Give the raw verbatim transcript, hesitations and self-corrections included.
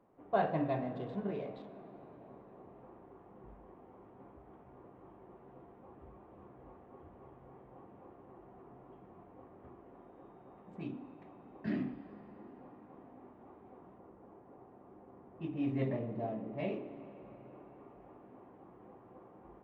Perkin condensation reaction. See, it is a benzaldehyde.